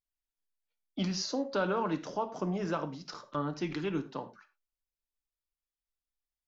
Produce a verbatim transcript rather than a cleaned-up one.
Ils sont alors les trois premiers arbitres à intégrer le temple.